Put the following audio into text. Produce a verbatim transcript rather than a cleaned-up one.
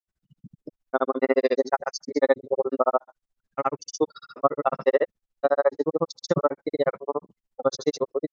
মানে আরো কিছু খাবার আছে যেগুলো হচ্ছে ওরা কি এখনো শেষ করেনি।